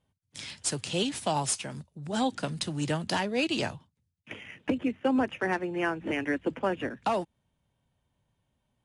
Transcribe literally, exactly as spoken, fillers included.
So Kay Falstrom, welcome to We Don't Die Radio. Thank you so much for having me on, Sandra. It's a pleasure. Oh,